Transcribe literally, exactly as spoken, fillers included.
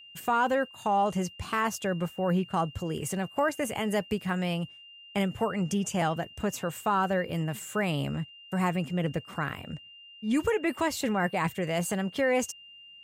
father called his pastor before he called police. And of course, this ends up becoming an important detail that puts her father in the frame for having committed the crime. You put a big question mark after this, and I'm curious,